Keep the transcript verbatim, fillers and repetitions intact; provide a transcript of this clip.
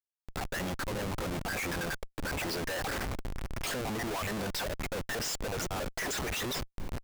then you put input and countries are, countries are there. So we want inventory of this, but it's not two switches.